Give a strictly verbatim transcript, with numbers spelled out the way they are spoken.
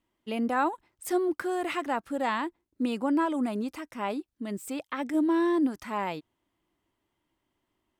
लेन्डआव सोमखोर हाग्राफोरा मेगन आलौनायनि थाखाय मोनसे आगोमा नुथाय।